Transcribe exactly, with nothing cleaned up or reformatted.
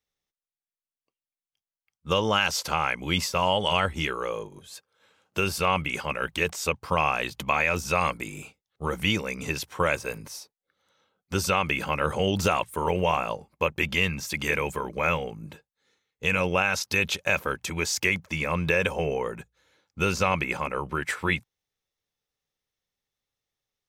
The last time we saw our heroes, the zombie hunter gets surprised by a zombie, revealing his presence. The zombie hunter holds out for a while, but begins to get overwhelmed. In a last-ditch effort to escape the undead horde, the zombie hunter retreats.